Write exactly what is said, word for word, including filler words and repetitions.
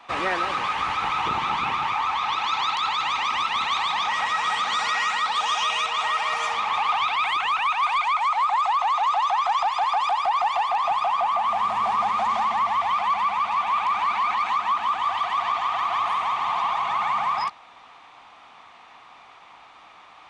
Mañana.